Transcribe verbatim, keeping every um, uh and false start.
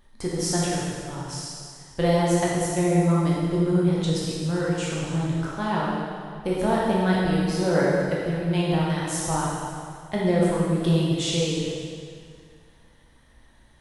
to the center of the bus. But as at this very moment the moon had just emerged from behind a cloud, they thought they might be observed if they remained on that spot, and therefore regained the shade.